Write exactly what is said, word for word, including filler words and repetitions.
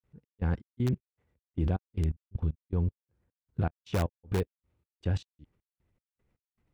声音伫咱的生活中来消灭，才是